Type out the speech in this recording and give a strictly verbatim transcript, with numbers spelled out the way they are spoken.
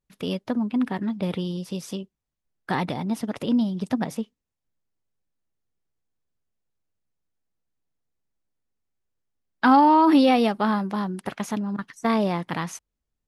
Seperti itu mungkin karena dari sisi keadaannya seperti ini, gitu nggak sih? Oh iya iya paham paham. Terkesan memaksa ya keras.